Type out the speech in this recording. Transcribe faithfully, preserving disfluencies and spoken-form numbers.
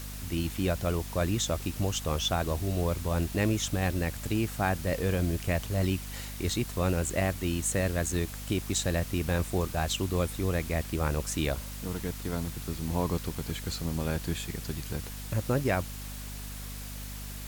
fiatalokkal is, akik mostanság a humorban nem ismernek tréfát, de örömüket lelik, és itt van az erdélyi szervezők képviseletében Forgács Rudolf. Jó reggelt kívánok, szia! Jó reggelt kívánok, üdvözlöm a hallgatókat, és köszönöm a lehetőséget, hogy itt lehet. Hát nagyjából